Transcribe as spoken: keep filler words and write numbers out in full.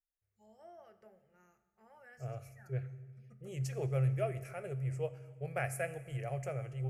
哦，懂了。哦，原来是啊，这样。对，你以这个为标准，你不要以他那个比，说我买三个币，然后赚百分之一，我